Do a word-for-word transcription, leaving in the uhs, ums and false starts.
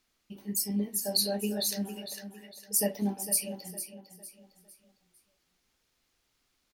Egiten zen zauzoari Barzelonik esaten omen zioten.